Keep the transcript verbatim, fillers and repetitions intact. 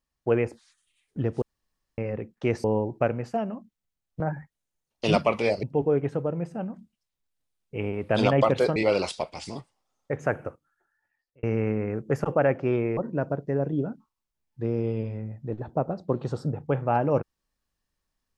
puedes, le puedes poner queso parmesano. En la parte de arriba. Un poco de queso parmesano. Eh, también en la hay parte personas... de arriba de las papas, ¿no? Exacto. Eh, eso para que la parte de arriba de, de las papas, porque eso después va al horno.